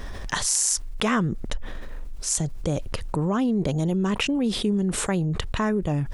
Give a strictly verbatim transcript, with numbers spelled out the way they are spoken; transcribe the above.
"A scamp," said Dick, grinding an imaginary human frame to powder.